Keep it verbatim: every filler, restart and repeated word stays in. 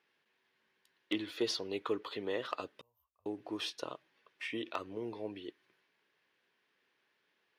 Il fait son école primaire à Port Augusta puis à Mont-Gambier.